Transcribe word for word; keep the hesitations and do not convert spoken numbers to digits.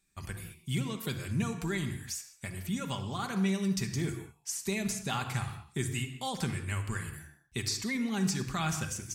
Company. You look for the no-brainers, and if you have a lot of mailing to do, Stamps dot com is the ultimate no-brainer. It streamlines your processes